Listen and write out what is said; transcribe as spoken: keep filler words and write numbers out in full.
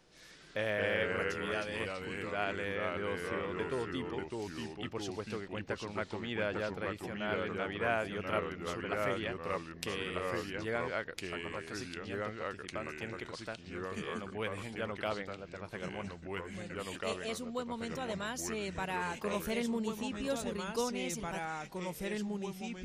Eh, con actividades culturales, de ocio, de todo tipo, y por supuesto que cuenta con una comida ya tradicional en Navidad y otra sobre la feria, que llegan a contar casi quinientos participantes, tienen que cortar, no pueden, ya no caben en la terraza Carmona. Es un buen momento además eh, para conocer el municipio, sus rincones, para conocer el municipio.